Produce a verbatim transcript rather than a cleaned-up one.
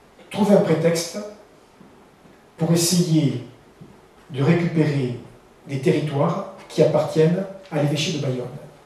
trouve un prétexte pour essayer de récupérer des territoires qui appartiennent à l'évêché de Bayonne.